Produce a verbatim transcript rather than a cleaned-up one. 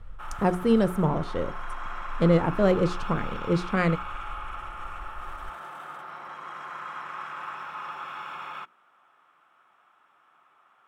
I've seen a small shift, and it, I feel like it's trying. It's trying to.